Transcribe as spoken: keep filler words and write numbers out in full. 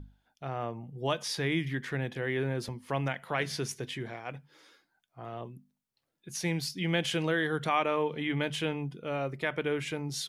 Um, what saved your Trinitarianism from that crisis that you had? Um, it seems you mentioned Larry Hurtado, you mentioned uh, the Cappadocians.